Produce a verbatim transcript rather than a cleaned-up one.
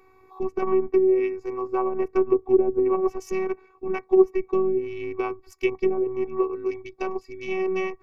justamente se nos daban estas locuras de vamos a hacer un acústico y va, pues quien quiera venir lo, lo invitamos y viene.